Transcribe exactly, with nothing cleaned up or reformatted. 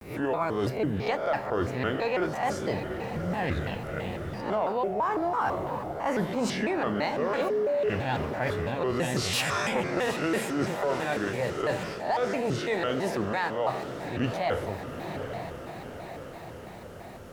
want to get that person, go get it tested. No, well, why not? As a consumer, man. This is perfect. As a consumer, just ran off. Be careful.